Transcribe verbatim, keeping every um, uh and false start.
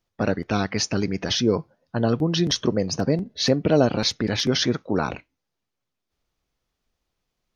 Per evitar aquesta limitació, en alguns instruments de vent s'empra la respiració circular.